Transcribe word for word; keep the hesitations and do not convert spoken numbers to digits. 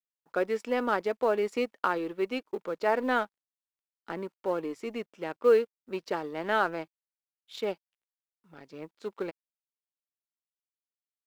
म्हाका दिसलें म्हाजे पॉलिसींत आयुर्वेदीक उपचार ना, आनी पॉलिसी दितल्याकय विचारलें ना हावें. शे, म्हाजेंच चुकलें.